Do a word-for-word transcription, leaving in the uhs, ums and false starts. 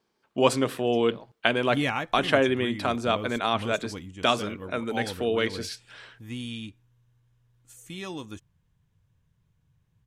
wasn't a forward, and then like yeah, I, I traded him and he tons up, most, and then after that just, just doesn't, said, and the next four it, weeks really. just the feel of the